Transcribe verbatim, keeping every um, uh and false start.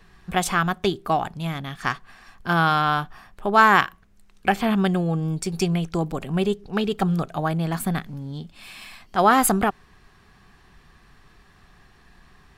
ประชามติก่อนเนี่ยนะคะเอ่อเพราะว่ารัฐธรรมนูญจริงๆในตัวบทไม่ได้ไม่ได้กำหนดเอาไว้ในลักษณะนี้แต่ว่าสำหรับ